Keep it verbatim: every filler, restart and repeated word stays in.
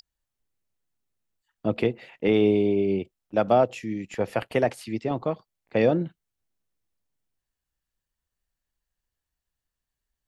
Ok. Et là-bas, tu, tu vas faire quelle activité encore? Cayenne?